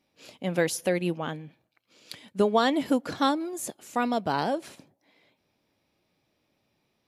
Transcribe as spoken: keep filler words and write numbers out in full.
In verse thirty-one, the one who comes from above